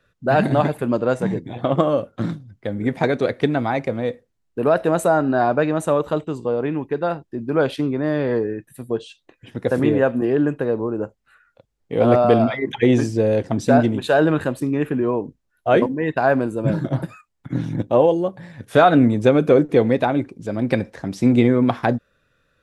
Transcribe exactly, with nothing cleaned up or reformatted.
ده اغنى واحد في المدرسه كده. اه، كان بيجيب حاجات واكلنا معاه كمان. دلوقتي مثلا باجي مثلا ولاد خالتي صغيرين وكده، تديله عشرين جنيه تفي في وشك. مش انت مين يا مكفيه. ابني؟ ايه اللي انت جايبه لي ده؟ يقول لك آه. بالميت عايز مش آه، مش خمسين أ- جنيه مش اقل من خمسين جنيه في اليوم. اي. يومية عامل زمان. اه والله، فعلا زي ما انت قلت، يوميه عامل زمان كانت خمسين جنيه يوم ما حد